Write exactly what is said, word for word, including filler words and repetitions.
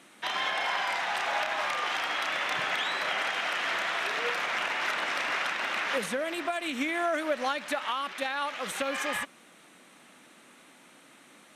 Is there anybody here who would like to opt out of social?